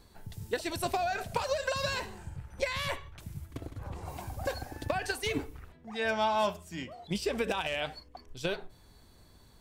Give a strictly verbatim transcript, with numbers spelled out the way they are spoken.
Ja się wycofałem! Wpadłem w lawę! Nie! Walczę z nim! Nie ma opcji. Mi się wydaje, że